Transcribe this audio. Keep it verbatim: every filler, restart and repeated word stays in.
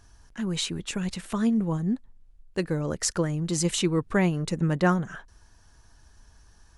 "I wish you would try to find one," the girl exclaimed as if she were praying to the Madonna.